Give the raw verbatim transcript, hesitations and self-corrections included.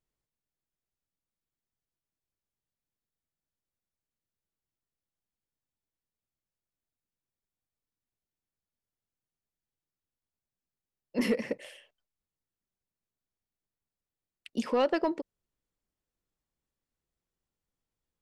¿Y juegos de computador?